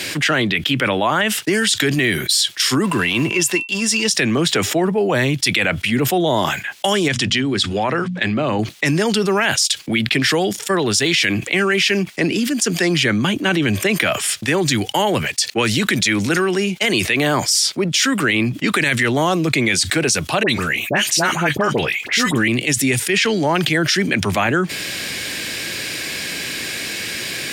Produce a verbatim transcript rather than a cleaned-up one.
Trying to keep it alive? There's good news. TruGreen is the easiest and most affordable way to get a beautiful lawn. All you have to do is water and mow, and they'll do the rest. Weed control, fertilization, aeration, and even some things you might not even think of. They'll do all of it, while you can do literally anything else. With TruGreen, you can have your lawn looking as good as a putting green. That's not hyperbole. TruGreen is the official lawn care treatment provider